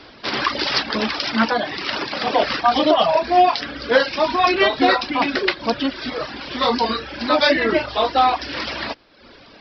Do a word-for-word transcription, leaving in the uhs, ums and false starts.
中だね。外。あ、外なの？え、そこ入れてっていう。こっち？違う、もう中入れる。アウター。